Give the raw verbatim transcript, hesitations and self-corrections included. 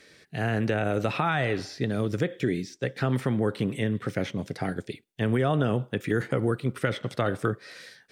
and uh, the highs, you know, the victories that come from working in professional photography. And we all know, if you're a working professional photographer,